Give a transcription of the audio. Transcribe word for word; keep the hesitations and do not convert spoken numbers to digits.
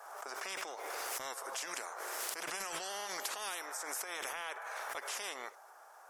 for the people of Judah. It had been a long time since they had had a king.